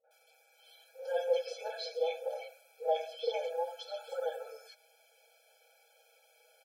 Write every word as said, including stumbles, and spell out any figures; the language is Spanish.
Durante el siglo siguiente, la disciplina de Monster fue una luz.